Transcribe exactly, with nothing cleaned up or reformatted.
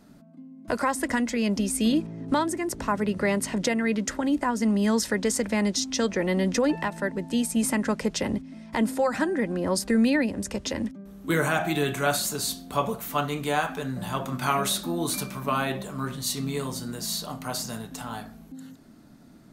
Across the country in D C, Moms Against Poverty grants have generated twenty thousand meals for disadvantaged children in a joint effort with D C Central Kitchen and four hundred meals through Miriam's Kitchen. We are happy to address this public funding gap and help empower schools to provide emergency meals in this unprecedented time.